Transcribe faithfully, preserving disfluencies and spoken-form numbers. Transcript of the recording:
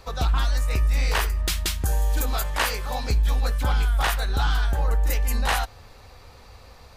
for the highlights they did. To my big homie doing twenty-five the line. We're taking up.